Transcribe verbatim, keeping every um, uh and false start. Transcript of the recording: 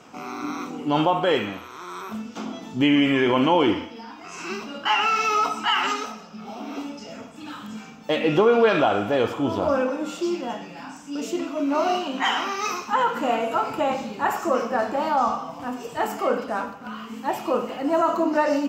Non va bene? Devi venire con noi? E dove vuoi andare, Teo, scusa? Ora vuoi uscire? Vuoi uscire con noi? Ah, ok, ok. Ascolta, Teo. Ascolta. Ascolta. Andiamo a comprare